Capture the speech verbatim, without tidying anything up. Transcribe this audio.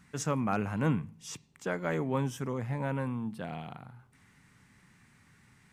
그래서 말하는 십자가의 원수로 행하는 자,